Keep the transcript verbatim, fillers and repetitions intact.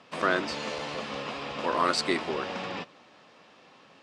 friends, or on a skateboard.